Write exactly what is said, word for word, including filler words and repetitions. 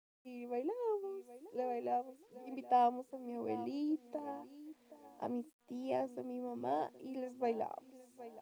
y bailábamos, le bailábamos, invitábamos a mi abuelita, a mis tías, a mi mamá y les bailábamos.